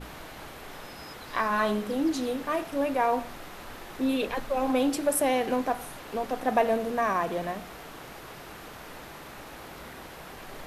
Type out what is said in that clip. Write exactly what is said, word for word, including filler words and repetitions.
Ah, entendi. Ai, que legal. E atualmente você não tá, não tá trabalhando na área, né?